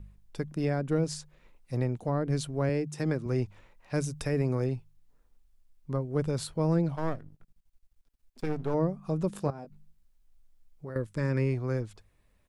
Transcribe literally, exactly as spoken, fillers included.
took the address, and inquired his way timidly, hesitatingly, but with a swelling heart, to the door of the flat where Fanny lived.